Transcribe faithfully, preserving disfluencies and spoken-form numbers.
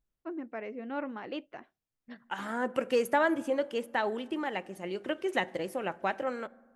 Pues me pareció normalita. Ah, porque estaban diciendo que esta última, la que salió, creo que es la tres o la cuatro, ¿no?